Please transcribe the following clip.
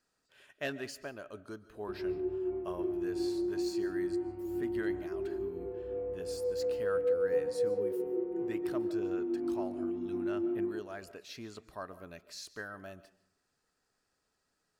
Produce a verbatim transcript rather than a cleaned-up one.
And they spend a, a good portion of this this series figuring out who this this character is, who we they come to, to call her Luna, and realize that she is a part of an experiment